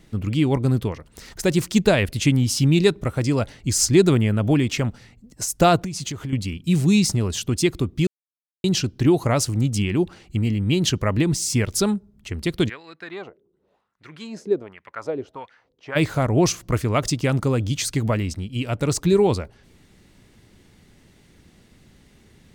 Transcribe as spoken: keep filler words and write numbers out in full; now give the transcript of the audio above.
на другие органы тоже. Кстати, в Китае в течение семи лет проходило исследование на более чем ста тысячах людей, и выяснилось, что те, кто пил меньше трех раз в неделю, имели меньше проблем с сердцем, чем те, кто делал это реже. Другие исследования показали, что чай хорош в профилактике онкологических болезней и атеросклероза.